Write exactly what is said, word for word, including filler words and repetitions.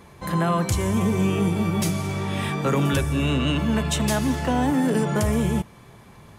ขณะเจรมลึกนึกชน้ำก้าใบ